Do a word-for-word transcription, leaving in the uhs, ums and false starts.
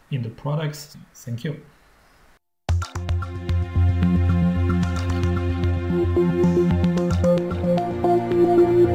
in the products. Thank you.